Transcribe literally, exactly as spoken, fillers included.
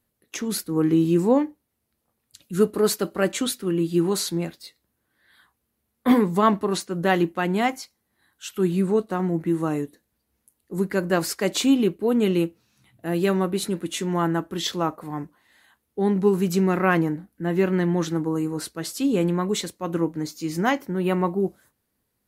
чувствовали его, вы просто прочувствовали его смерть. Вам просто дали понять, что его там убивают. Вы когда вскочили, поняли, я вам объясню, почему она пришла к вам. Он был, видимо, ранен. Наверное, можно было его спасти. Я не могу сейчас подробностей знать, но я могу